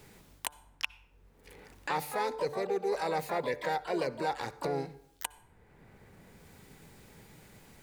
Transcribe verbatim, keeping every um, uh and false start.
Afã teƒe ɖoɖo alafa ɖeka ele bla atɔ̃.